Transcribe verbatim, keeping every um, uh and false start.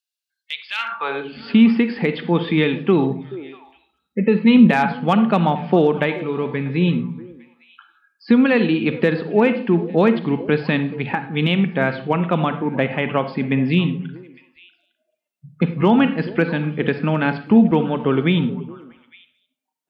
Example C six H four C l two. It is named as one comma four dichlorobenzene. Similarly, if there is O H two O H group present, we, we name it as one comma two dihydroxybenzene. If bromine is present, it is known as two bromotoluene.